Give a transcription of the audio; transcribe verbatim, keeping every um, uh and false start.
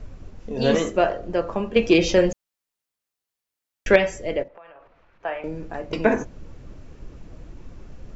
Yes, it? But the complications, stress at that point of time, I think. Depends.